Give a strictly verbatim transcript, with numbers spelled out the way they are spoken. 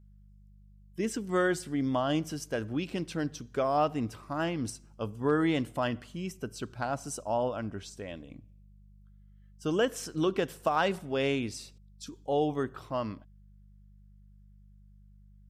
This verse reminds us that we can turn to God in times of worry and find peace that surpasses all understanding. So let's look at five ways to overcome.